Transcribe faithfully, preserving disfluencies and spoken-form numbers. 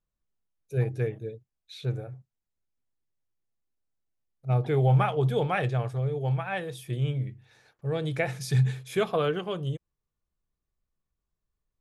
对对对，是的。啊，对我妈，我对我妈也这样说，因为我妈爱学英语。我说你赶紧学学好了之后，你